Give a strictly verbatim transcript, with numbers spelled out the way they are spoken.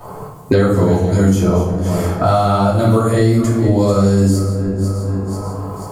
They're cool. They're chill. Uh, number eight was